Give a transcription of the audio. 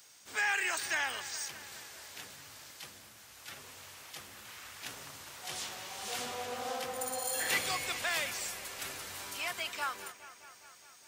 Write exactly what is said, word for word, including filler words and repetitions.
Prepare yourselves! Pick up the pace! Here they come!